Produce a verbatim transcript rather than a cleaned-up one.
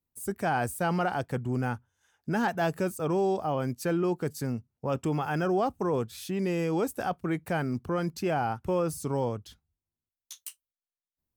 suka samar a Kaduna na haɗakar tsaro a wancan lokacin. Wato ma'anar W A P Road shine West African Frontier Post Road.